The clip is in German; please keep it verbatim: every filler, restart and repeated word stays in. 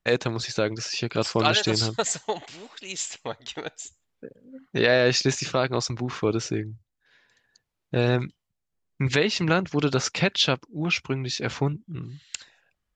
älter, muss ich sagen, das ich hier gerade vor mir Alle, stehen dass du habe. was so ein Buch liest, Markus. Ja, ja, ich lese die Fragen aus dem Buch vor, deswegen. Ähm, in welchem Land wurde das Ketchup ursprünglich erfunden?